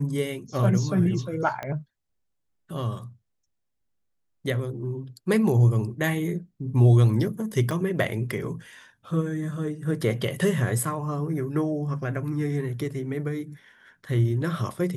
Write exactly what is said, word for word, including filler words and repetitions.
Gian, ờ xoay đúng xoay rồi, đi đúng xoay rồi. lại á. Ờ, dạ vâng. Mấy mùa gần đây, mùa gần nhất á, thì có mấy bạn kiểu hơi hơi hơi trẻ trẻ thế hệ sau hơn, ví dụ Nu hoặc là Đông Nhi này kia thì maybe thì nó hợp với